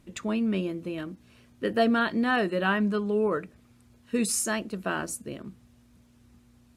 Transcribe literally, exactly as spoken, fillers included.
between me and them, that they might know that I am the Lord who sanctifies them.